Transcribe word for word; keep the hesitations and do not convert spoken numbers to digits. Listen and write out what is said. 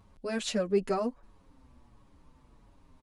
Where shall we go?